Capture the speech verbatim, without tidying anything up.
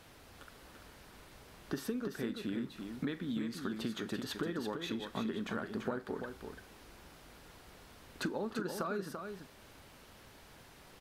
The single page view may be used for the teacher to display the worksheet on the interactive whiteboard. To alter the size